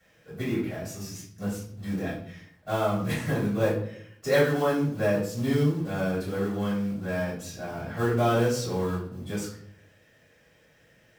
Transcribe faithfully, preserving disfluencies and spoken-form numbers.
a video cast. Let's just, let's do that. Um, but to everyone that's new, uh, to everyone that uh, heard about us or just